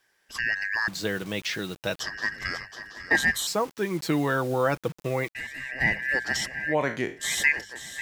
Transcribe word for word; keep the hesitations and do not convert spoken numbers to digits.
there to make sure that that's something to where we're at the point want to get